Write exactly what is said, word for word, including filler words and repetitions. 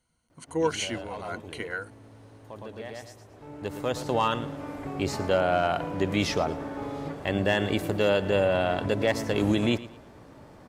Of course she will not care. For the guest, the first one is the, the visual. And then if the, the, the guest will eat